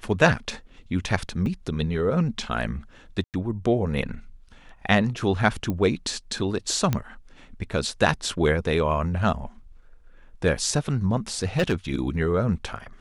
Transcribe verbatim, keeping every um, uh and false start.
For that, you'd have to meet them in your own time that you were born in. And you'll have to wait till it's summer, because that's where they are now. They're seven months ahead of you in your own time.